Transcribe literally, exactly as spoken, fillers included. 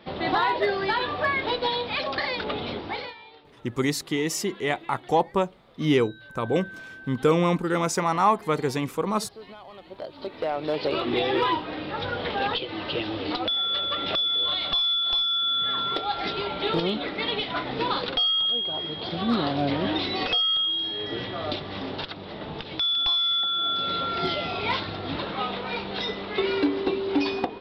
Bye, Julie. E por isso que esse é a Copa e eu, tá bom? Então é um programa semanal que vai trazer informações.